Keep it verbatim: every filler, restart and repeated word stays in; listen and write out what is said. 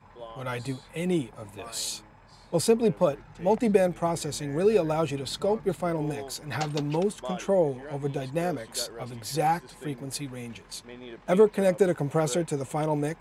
would I do any of this? Well, simply put, multi-band processing really allows you to scope your final mix and have the most control over dynamics of exact frequency ranges. Ever connected a compressor to the final mix